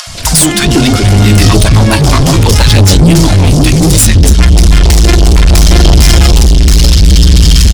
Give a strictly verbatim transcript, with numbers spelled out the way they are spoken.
Soutenir l'économie et le développement macro reportage indigné en mai deux mille dix-sept.